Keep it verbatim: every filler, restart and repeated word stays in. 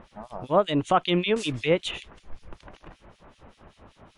Oh. Well, then fucking mute me, bitch.